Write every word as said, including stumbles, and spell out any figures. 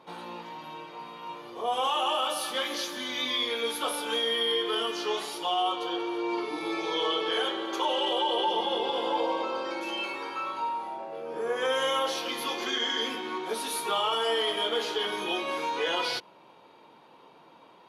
Was für ein Spiel ist das Leben, Schuss wartet nur der Tod. Er schrie so kühn, es ist deine Bestimmung, er